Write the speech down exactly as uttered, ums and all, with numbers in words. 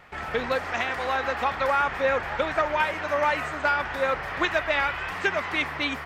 who looks to handle over the top to Armfield, who is away to the races. Armfield with a bounce to the fifty.